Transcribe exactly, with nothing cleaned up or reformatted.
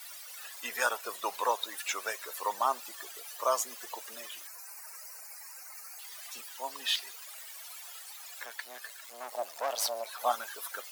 И вярата в доброто и в човека, в романтиката, в празните копнежи. Ти помниш ли как някак много бързо ме хванаха в капана?